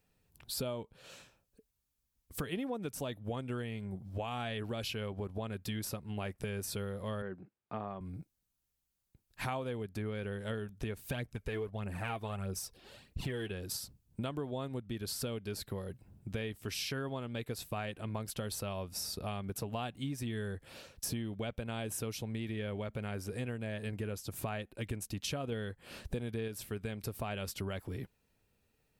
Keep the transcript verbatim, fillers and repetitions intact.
So for anyone that's like wondering why Russia would want to do something like this, or, or um, how they would do it, or, or the effect that they would want to have on us, here it is. Number one would be to sow discord. They for sure want to make us fight amongst ourselves. Um, it's a lot easier to weaponize social media, weaponize the internet, and get us to fight against each other than it is for them to fight us directly.